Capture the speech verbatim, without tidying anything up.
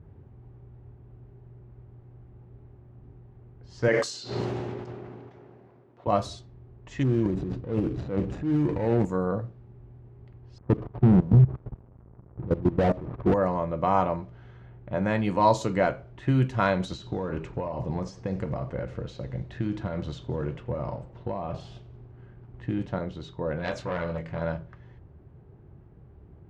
six plus two, which is eight. So two over sixteen. You've got the squirrel on the bottom. And then you've also got two times the square root of twelve. And let's think about that for a second. two times the square root of twelve plus two times the square. And that's where I'm going to kind of